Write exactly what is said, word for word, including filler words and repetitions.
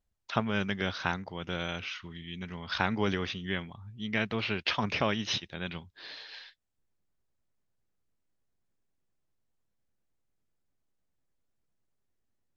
他们那个韩国的属于那种韩国流行乐嘛，应该都是唱跳一起的那种。